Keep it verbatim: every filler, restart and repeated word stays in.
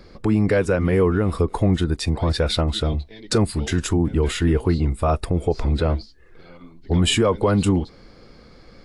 不应该在没有任何控制的情况下上升。政府支出有时也会引发通货膨胀。我们需要关注